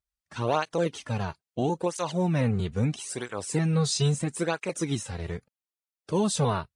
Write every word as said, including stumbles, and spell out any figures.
川戸駅から大小曽方面に分岐する路線の新設が決議される。当初は